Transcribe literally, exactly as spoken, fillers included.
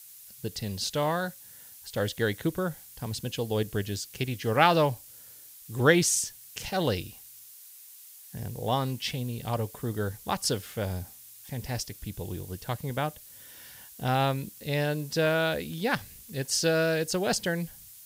The Tin Star stars Gary Cooper, Thomas Mitchell, Lloyd Bridges, Katie Jurado, Grace Kelly, and Lon Chaney, Otto Kruger. Lots of uh, fantastic people we will be talking about. Um, and uh, yeah, it's uh, it's a Western.